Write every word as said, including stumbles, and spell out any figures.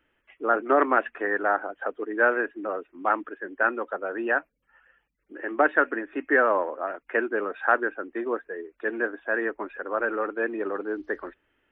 las normas que las autoridades nos van presentando cada día, en base al principio aquel de los sabios antiguos de que es necesario conservar el orden y el orden te conserva.